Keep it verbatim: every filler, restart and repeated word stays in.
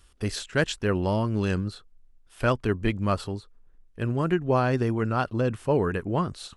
They stretched their long limbs, felt their big muscles, and wondered why they were not led forward at once.